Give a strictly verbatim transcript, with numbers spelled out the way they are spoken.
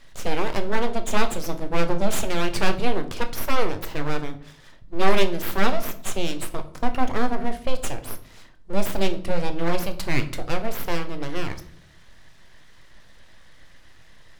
and one of the judges of the Revolutionary Tribunal kept silent, however, noting the slightest change that flickered over her features, listening through the noisy turret to every sound in the house.